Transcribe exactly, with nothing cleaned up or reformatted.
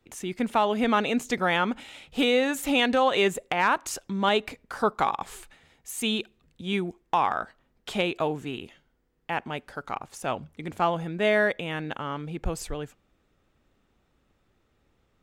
So you can follow him on Instagram. His handle is at Mike Kurkov, C U R K O V, at Mike Kurkov. So you can follow him there, and um, he posts really